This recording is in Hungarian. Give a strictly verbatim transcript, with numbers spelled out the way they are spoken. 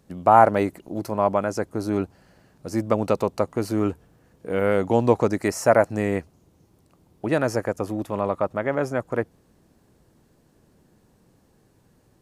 bármelyik útvonalban ezek közül, az itt bemutatottak közül gondolkodik és szeretné ugyanezeket az útvonalakat megevezni, akkor egy